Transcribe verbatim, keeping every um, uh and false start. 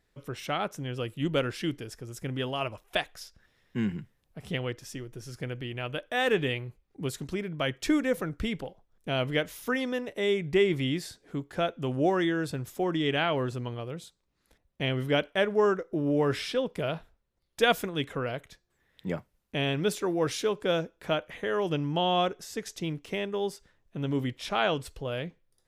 for shots, and he was like, you better shoot this because it's going to be a lot of effects. Mm-hmm. I can't wait to see what this is going to be. Now, the editing was completed by two different people. Uh, we've got Freeman A. Davies, who cut The Warriors in forty-eight hours, among others. And we've got Edward Warshilka, definitely correct. Yeah. And Mister Warshilka cut Harold and Maude, sixteen Candles, and the movie Child's Play.